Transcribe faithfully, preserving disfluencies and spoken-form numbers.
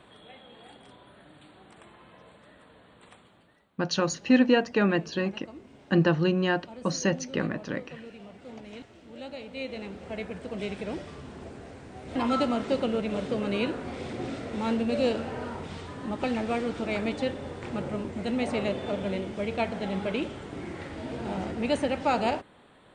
Mae trawsffurfiad geometrig yn dafluniad o set geometrig. உலக இதய தினம் கடைபிடித்துக் கொண்டிருக்கிறோம். நமது மருத்துவக் கல்லூரி மருத்துவமனையில் மாண்புமிகு மக்கள் நல்வாழ்வுத்துறை அமைச்சர் மற்றும் முதன்மை செயலர் அவர்களின் வழிகாட்டுதலின்படி மிக சிறப்பாக